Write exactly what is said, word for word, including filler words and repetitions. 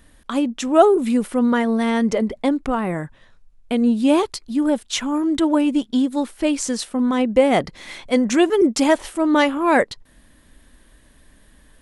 I drove you from my land and empire, and yet you have charmed away the evil faces from my bed and driven death from my heart.